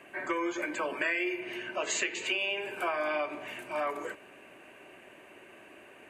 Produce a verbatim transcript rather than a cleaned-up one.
Goes until May of sixteen. Um, uh,